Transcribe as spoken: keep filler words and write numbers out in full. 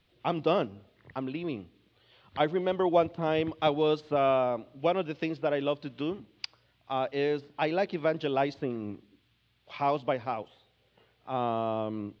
I'm done. I'm leaving. I remember one time I was, uh, one of the things that I love to do uh, is I like evangelizing house by house. Um,